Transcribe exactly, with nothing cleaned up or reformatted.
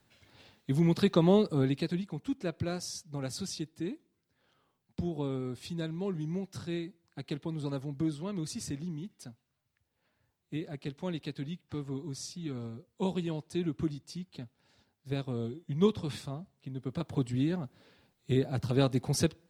et vous montrer comment euh, les catholiques ont toute la place dans la société pour euh, finalement lui montrer à quel point nous en avons besoin, mais aussi ses limites, et à quel point les catholiques peuvent aussi euh, orienter le politique vers euh, une autre fin qu'il ne peut pas produire, et à travers des concepts